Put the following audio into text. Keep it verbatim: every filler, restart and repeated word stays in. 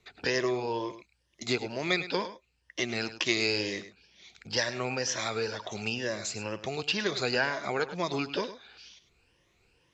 Pero llegó un momento en el que ya no me sabe la comida si no le pongo chile. O sea, ya ahora como adulto